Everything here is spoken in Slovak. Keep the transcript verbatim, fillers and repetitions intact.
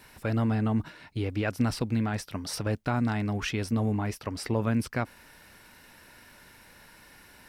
fenoménom. Je viacnásobným majstrom sveta, najnovšie znovu majstrom Slovenska.